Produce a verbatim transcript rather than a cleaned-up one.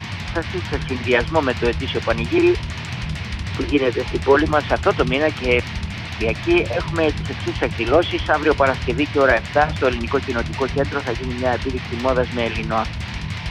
σε συνδυασμό με το ετήσιο πανηγύρι που γίνεται στην πόλη μας αυτό το μήνα και Κυριακή έχουμε τις εξής εκδηλώσεις. Αύριο Παρασκευή και ώρα επτά στο Ελληνικό Κοινοτικό Κέντρο θα γίνει μια επίδειξη μόδας με ελληνοαφρικανικό